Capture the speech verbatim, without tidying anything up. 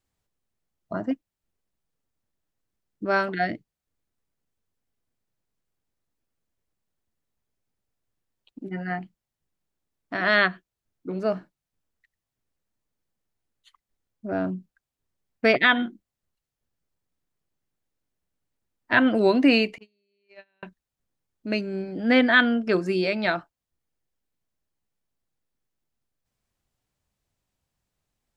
Quá thích. Vâng đấy. Nhà này. À à, đúng rồi. Vâng. Về ăn, ăn uống thì thì mình nên ăn kiểu gì anh nhở?